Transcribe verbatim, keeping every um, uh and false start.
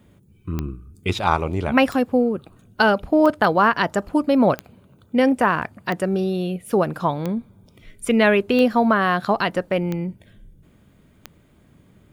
อืม เอช อาร์ เรานี่แหละไม่ค่อยพูดเอ่อพูดแต่ว่าอาจจะพูดไม่หมดเนื่องจากอาจจะมีส่วนของ seniority เข้ามาเขาอาจจะเป็น